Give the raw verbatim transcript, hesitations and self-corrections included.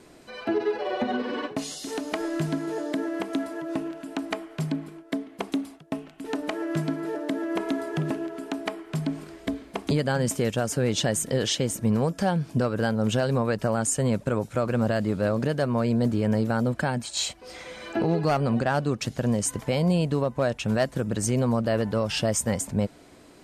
jedanaest je časova i šest minuta. Dobar dan vam želim. Ovo je talasanje prvog programa Radio Beograda. Moje ime je Dijana Ivanov-Kadić. U glavnom gradu četrnaest stepeni i duva pojačan vetar brzinom od devet do šesnaest metara.